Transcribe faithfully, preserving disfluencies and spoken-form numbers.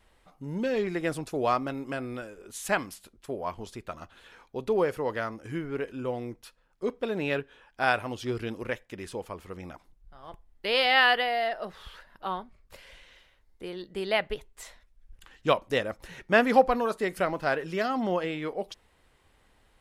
Möjligen som tvåa, men, men sämst tvåa hos tittarna. Och då är frågan, hur långt upp eller ner är han hos juryn och räcker det i så fall för att vinna? Ja, det är... Uh, ja, det är, det är läbbigt. Ja, det är det. Men vi hoppar några steg framåt här. Liamo är ju också